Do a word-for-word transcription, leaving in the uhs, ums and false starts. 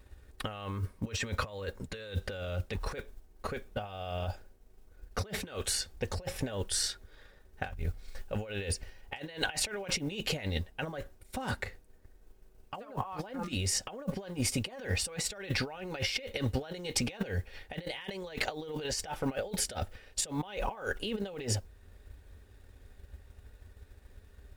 um, what should we call it? The the the quip quip uh, cliff notes, the cliff notes, have you, of what it is. And then I started watching Meat Canyon, and I'm like, fuck. I want to so awesome. blend these. I want to blend these together. So I started drawing my shit and blending it together, and then adding like a little bit of stuff from my old stuff. So my art, even though it is